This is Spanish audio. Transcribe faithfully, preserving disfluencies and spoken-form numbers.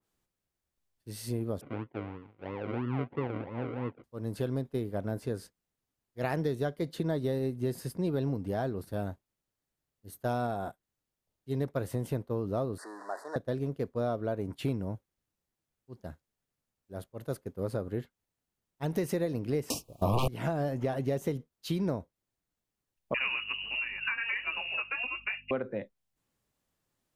Sí, sí, sí, bastante. Hay hay mucho, hay exponencialmente ganancias grandes, ya que China ya, ya es, es nivel mundial, o sea, está, tiene presencia en todos lados. Imagínate alguien que pueda hablar en chino, puta, las puertas que te vas a abrir. Antes era el inglés, ahora ya, ya, ya es el chino. Fuerte.